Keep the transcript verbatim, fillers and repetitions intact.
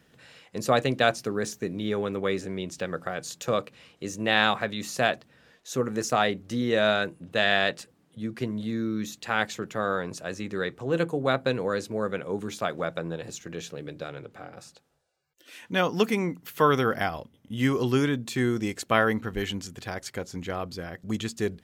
And so I think that's the risk that Neal and the Ways and Means Democrats took, is now have you set sort of this idea that you can use tax returns as either a political weapon or as more of an oversight weapon than it has traditionally been done in the past. Now, looking further out, you alluded to the expiring provisions of the Tax Cuts and Jobs Act. We just did